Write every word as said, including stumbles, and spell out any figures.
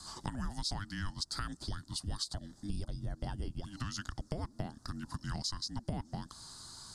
I mean, this idea of this template, this Western, what you do is you get the bot bank, and you put the assets in the bot bank.